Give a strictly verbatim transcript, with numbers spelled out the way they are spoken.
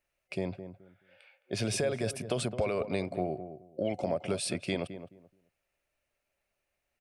Ja sille selkeästi tosi paljon niin kuin, ulkomaat lössiä kiinnostaa.